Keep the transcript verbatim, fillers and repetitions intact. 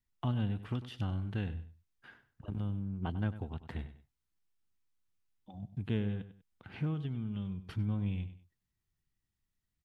아니, 아니, 그렇진 않은데 나는 만날 것 같아. 어, 이게 헤어지면은 분명히